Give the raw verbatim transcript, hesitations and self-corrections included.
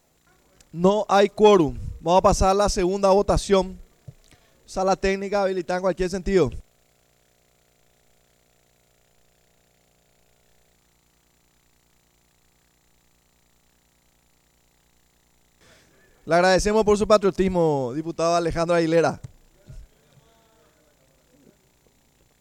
No hay quórum. Vamos a pasar a la segunda votación. Sala técnica habilitada en cualquier sentido. Le agradecemos por su patriotismo, diputado Alejandro Aguilera.